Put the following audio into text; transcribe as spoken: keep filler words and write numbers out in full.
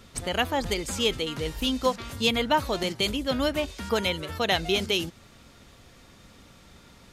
terrazas del siete y del cinco y en el bajo del tendido nueve con el mejor ambiente y